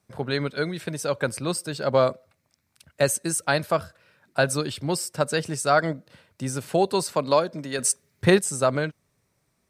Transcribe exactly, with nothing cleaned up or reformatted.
Problem mit. Irgendwie finde ich es auch ganz lustig, aber es ist einfach, also ich muss tatsächlich sagen, diese Fotos von Leuten, die jetzt Pilze sammeln,